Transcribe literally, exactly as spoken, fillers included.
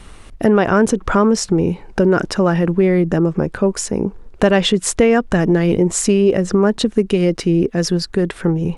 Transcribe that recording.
And my aunts had promised me, though not till I had wearied them of my coaxing, that I should stay up that night and see as much of the gaiety as was good for me.